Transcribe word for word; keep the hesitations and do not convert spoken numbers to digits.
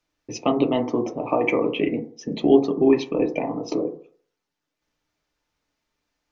is fundamental to hydrology since water always flows down a slope.